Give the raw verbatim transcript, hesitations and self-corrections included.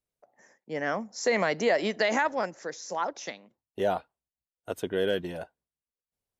You know, same idea. They have one for slouching. Yeah, that's a great idea.